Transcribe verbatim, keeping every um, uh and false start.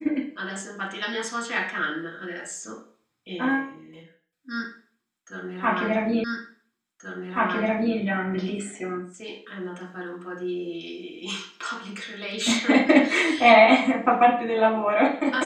Adesso infatti la mia suocera è a Cannes adesso e Ah, mm, tornerà ah, che meraviglia, mm, tornerà ah, che meraviglia, bellissimo. sì, è andata a fare un po' di public relation. Eh, fa parte del lavoro.